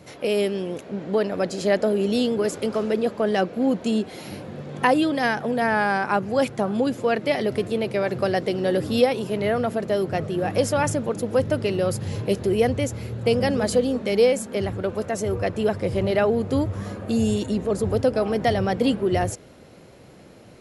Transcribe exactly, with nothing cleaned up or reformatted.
Eh, bueno, bachilleratos bilingües, en convenios con la CUTI. Hay una, una apuesta muy fuerte a lo que tiene que ver con la tecnología y generar una oferta educativa. Eso hace, por supuesto, que los estudiantes tengan mayor interés en las propuestas educativas que genera U T U y, y por supuesto, que aumenta la matrícula.